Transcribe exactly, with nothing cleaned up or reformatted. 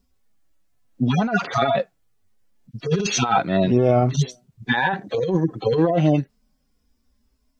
Why not cut? Good shot, man. Yeah. Just bat, go, go right hand.